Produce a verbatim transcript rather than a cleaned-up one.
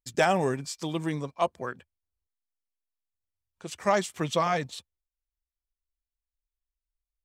downward, it's delivering them upward. Because Christ presides.